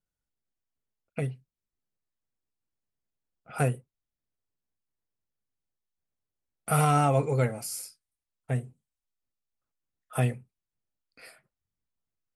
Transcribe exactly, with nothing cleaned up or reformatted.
はい。はい。ああ、わ、わかります。はい。はい。